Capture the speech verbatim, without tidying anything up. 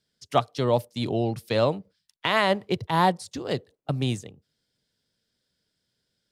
structure of the old film, and it adds to it. Amazing.